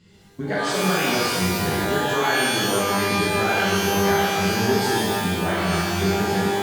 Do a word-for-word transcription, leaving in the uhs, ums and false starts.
We got somebody else in here. They're driving the road, maybe they're driving the road out, and they're listening to you right now.